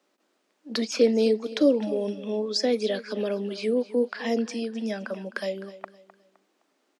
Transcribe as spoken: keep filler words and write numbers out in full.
Dukeneye gutora umuntu uzagirira akamaro mu gihugu kandi w'inyangamugayo.